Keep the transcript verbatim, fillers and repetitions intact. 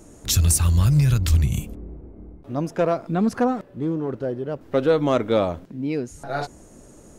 ಜನಸಾಮಾನ್ಯರ ಧ್ವನಿ. ನಮಸ್ಕಾರ ನಮಸ್ಕಾರ ನೀವು ನೋಡ್ತಾ ಇದ್ದೀರಾ ಪ್ರಜಾಮಾರ್ಗ ನ್ಯೂಸ್.